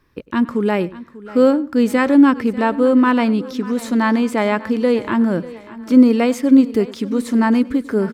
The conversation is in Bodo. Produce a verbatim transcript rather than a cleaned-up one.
आंखौलाय हो गैजा रोङाखैब्लाबो मालायनि खिबु सुनानै जायाखैलै आङो दिनैलाय सोरनिथो खिबु सुनानै फैखो